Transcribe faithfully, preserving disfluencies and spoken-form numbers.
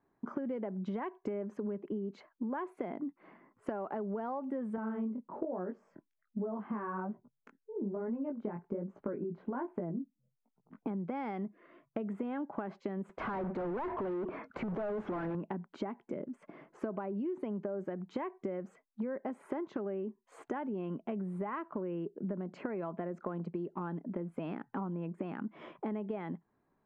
included objectives with each lesson. So a well-designed course will have learning objectives for each lesson, and then exam questions tied directly to those learning objectives. So by using those objectives, you're essentially studying exactly the material that is going to be on the exam, on the exam. And again,